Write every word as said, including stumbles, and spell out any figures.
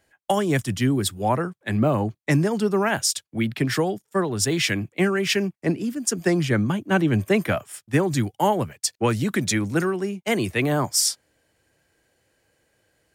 All you have to do is water and mow, and they'll do the rest. Weed control, fertilization, aeration, and even some things you might not even think of. They'll do all of it, while you can do literally anything else.